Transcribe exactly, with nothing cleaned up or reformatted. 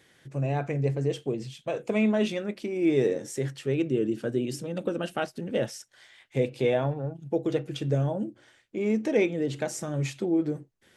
Tipo, né, aprender a fazer as coisas. Mas também imagino que ser trader e fazer isso também não é a coisa mais fácil do universo. Requer um, um pouco de aptidão e treino, dedicação, estudo.